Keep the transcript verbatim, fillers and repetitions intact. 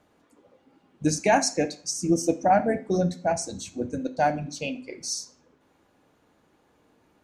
This gasket seals the primary coolant passage within the timing chain case.